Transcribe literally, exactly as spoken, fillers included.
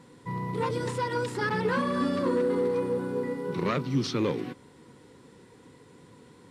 Radio Salou Salou. Radio Salou.